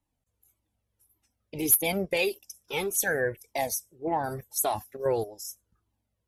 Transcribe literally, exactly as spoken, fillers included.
It is then baked and served as warm soft rolls.